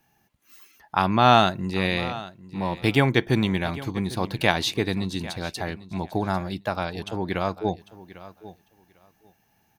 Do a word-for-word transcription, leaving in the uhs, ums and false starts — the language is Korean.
아마 인제 뭐 배기영 대표님이랑 두 분이서 어떻게 아시게 됐는지는 제가 잘 뭐 그거는 아마 이따가 여쭤보기로 하고